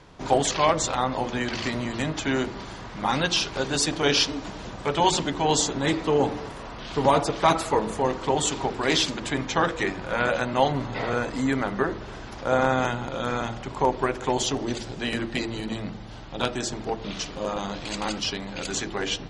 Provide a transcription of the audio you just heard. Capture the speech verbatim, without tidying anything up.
Coast Guards and of the European Union to manage uh, the situation, but also because NATO provides a platform for closer cooperation between Turkey, uh, a non-E U uh, member, uh, uh, to cooperate closer with the European Union. And that is important uh, in managing uh, the situation.